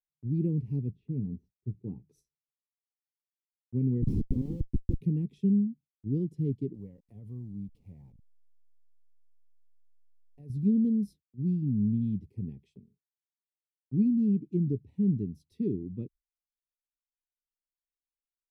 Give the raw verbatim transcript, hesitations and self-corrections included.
we don't have a chance to flex. When we're in a connection, we'll take it wherever we can. As humans, we need connection. We need independence too, but